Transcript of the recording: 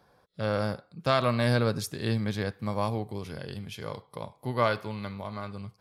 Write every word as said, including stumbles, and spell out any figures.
Täällä on niin helvetisti ihmisiä, että mä vaan hukun siihen ihmisjoukkoon. Kuka ei tunne mua, mä en tunnu